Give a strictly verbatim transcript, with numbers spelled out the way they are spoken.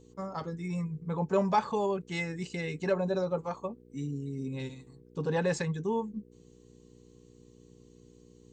aprendí, me compré un bajo porque dije, quiero aprender a tocar bajo, y eh, tutoriales en YouTube.